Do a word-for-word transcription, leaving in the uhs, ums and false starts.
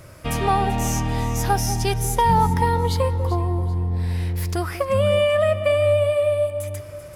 Moc zhostit se okamžiku, v tu chvíli být